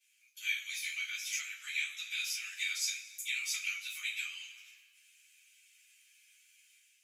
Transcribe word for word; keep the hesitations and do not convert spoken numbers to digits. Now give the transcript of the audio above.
I always do my best to try to bring out the best in our guests, and, you know, sometimes if I don't,